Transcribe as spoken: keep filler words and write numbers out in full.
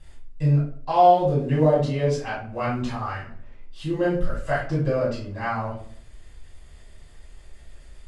In all the new ideas at one time, human perfectibility now.